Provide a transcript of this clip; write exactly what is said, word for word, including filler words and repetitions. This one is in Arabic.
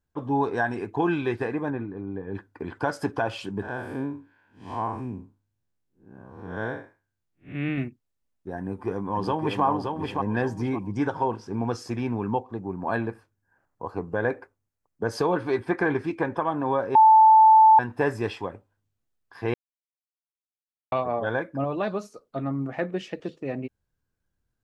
برضو يعني كل تقريبا ال- ال- ال- الكاست بتاع الش... بتاع- امم يعني ك- يعني معظمه ك- مش معروف، معظمه مش مش الناس دي جديده خالص، الممثلين والمخرج والمؤلف، واخد بالك. بس هو الف- الفكره اللي فيه كان طبعا هو إيه، فانتازيا شويه، خيال، اه واخد اه، ما بالك. انا والله بص انا ما بحبش حته يعني